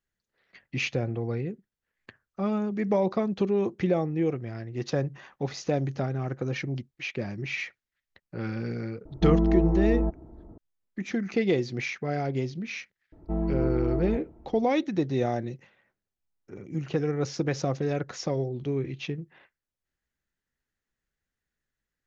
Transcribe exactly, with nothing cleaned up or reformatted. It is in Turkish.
işten dolayı. Aa, bir Balkan turu planlıyorum yani. Geçen ofisten bir tane arkadaşım gitmiş gelmiş. Ee, Dört günde üç ülke gezmiş, bayağı gezmiş. Ee, Ve kolaydı dedi yani. Ee, Ülkeler arası mesafeler kısa olduğu için.